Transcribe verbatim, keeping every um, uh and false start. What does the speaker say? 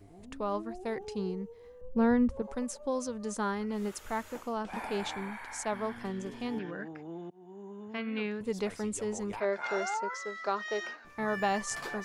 twelve or thirteen, learned the principles of design and its practical application to several kinds of handiwork, and knew the differences and characteristics of Gothic, Arabesque, or